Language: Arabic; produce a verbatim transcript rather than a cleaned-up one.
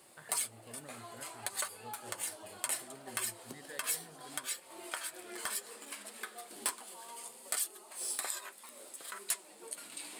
احلى مكرونه بالفراخ. تقول لي الصينيه ده جاهز.